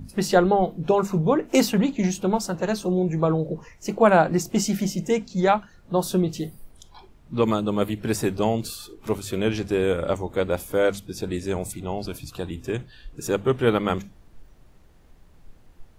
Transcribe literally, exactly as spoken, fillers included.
spécialement dans le football, et celui qui justement s'intéresse au monde du ballon rond. C'est quoi là, les spécificités qu'il y a dans ce métier? Dans ma, dans ma vie précédente professionnelle, j'étais avocat d'affaires spécialisé en finance et fiscalité. Et c'est à peu près la même